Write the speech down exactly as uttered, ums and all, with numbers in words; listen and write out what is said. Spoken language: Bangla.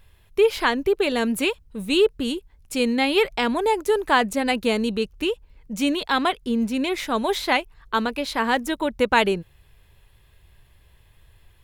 তে শান্তি পেলাম যে ভি.পি চেন্নাইয়ের এমন একজন কাজ জানা জ্ঞানী ব্যক্তি যিনি আমার ইঞ্জিনের সমস্যায় আমাকে সাহায্য করতে পারেন।